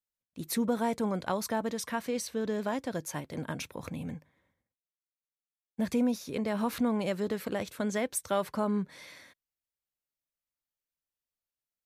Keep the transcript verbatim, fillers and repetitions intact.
Die Zubereitung und Ausgabe des Kaffees würde weitere Zeit in Anspruch nehmen. Nachdem ich in der Hoffnung, er würde vielleicht von selbst draufkommen,